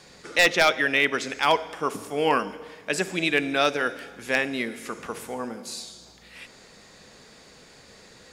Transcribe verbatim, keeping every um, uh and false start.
edge out your neighbors and outperform, as if we need another venue for performance.